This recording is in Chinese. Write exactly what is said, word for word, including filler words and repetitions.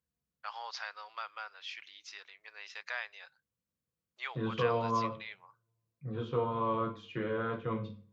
然后才能慢慢的去理解里面的一些概念。你有过这样的经历吗？你是说学这种